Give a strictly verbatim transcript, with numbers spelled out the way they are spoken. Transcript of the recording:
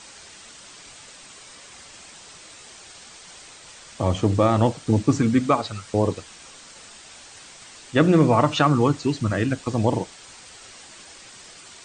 اه شوف بقى، انا كنت متصل بيك بقى عشان الحوار ده. يا ابني ما بعرفش اعمل وايت صوص، ما انا قايل لك كذا مره.